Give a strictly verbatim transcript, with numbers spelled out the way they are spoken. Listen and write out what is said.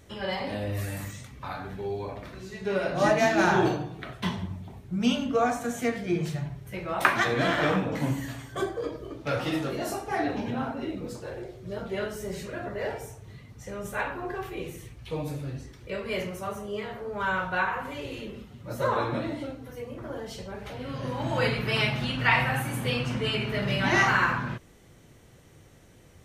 É, água boa. Olha lá. Mim gosta de cerveja. Você gosta? Eu amo. Aquele essa pele, não vi nada aí, gostei. Meu Deus, você jura por Deus? Você não sabe como que eu fiz. Como você fez? Eu mesma, sozinha, com a base e... Mas tá bem, não fazia nem blush. Agora que o Lu, ele vem aqui e traz a assistente dele também, olha lá.